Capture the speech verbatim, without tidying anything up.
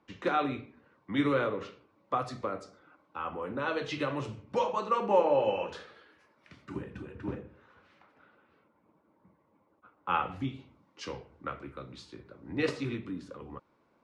Kali, Miro Jaroš, Pacipac a môj najväčší kamoš Bobot Robot. Tu je, tu je, tu je. A vy, čo napríklad by ste tam nestihli prísť, alebo